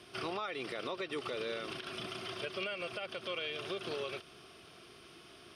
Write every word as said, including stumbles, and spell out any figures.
Ну маленькая, но гадюка, да. Это, наверное, та, которая выплыла.